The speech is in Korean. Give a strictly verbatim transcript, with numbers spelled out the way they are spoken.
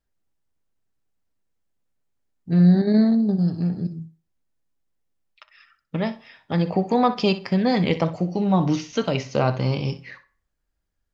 음, 음, 음. 그래? 아니, 고구마 케이크는 일단 고구마 무스가 있어야 돼.